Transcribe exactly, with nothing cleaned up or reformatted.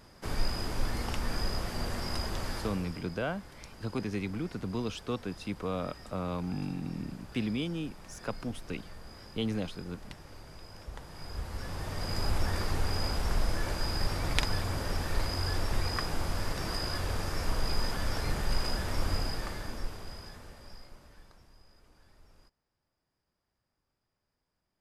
блюда. Какое-то из этих блюд это было что-то типа эм, пельменей с капустой. Я не знаю, что это.